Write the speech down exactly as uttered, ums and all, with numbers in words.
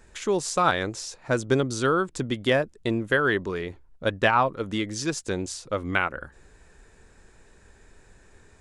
Actual science has been observed to beget invariably a doubt of the existence of matter.